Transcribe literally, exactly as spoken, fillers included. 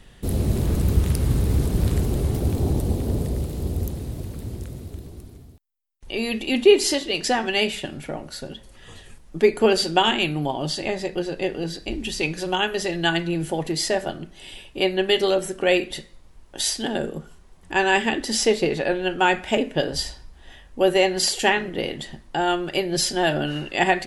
You, you did sit an examination for Oxford, because mine was, yes, it was it was interesting, because mine was in nineteen forty-seven, in the middle of the great snow, and I had to sit it, and my papers were then stranded um, in the snow, and I had to